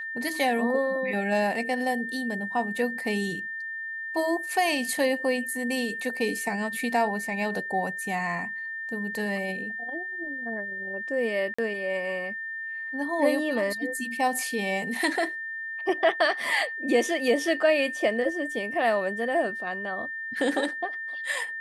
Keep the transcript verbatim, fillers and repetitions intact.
我就觉得，如果我们有哦，了那个任意门的话，我就可以不费吹灰之力，就可以想要去到我想要的国家，对不对？嗯，对耶，对耶，然后我又不用任意门 出机票钱。也是也是关于钱的事情，看来我们真的很烦恼。